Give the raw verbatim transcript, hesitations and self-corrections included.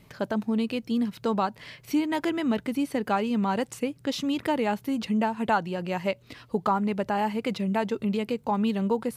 ख़त्म होने के तीन हफ्तों बाद श्रीनगर में मरकजी सरकारी इमारत से कश्मीर का रियासती झंडा हटा दिया गया है। हुकाम ने बताया है कि झंडा जो इंडिया के कौमी रंगों के